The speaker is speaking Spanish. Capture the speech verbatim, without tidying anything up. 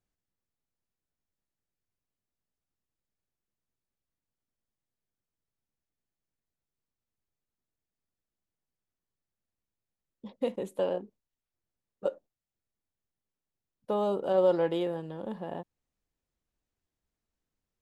Estaba to- todo adolorido, ¿no? Ajá.